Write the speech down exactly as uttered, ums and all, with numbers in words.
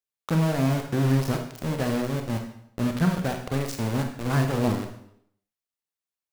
Going on through his up and down and, and come to that place and went right along.